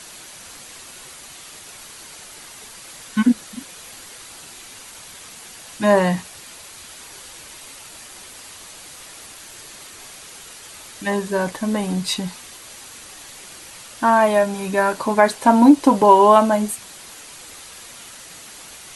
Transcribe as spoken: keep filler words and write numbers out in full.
Hum. É, exatamente. Ai, amiga, a conversa tá muito boa, mas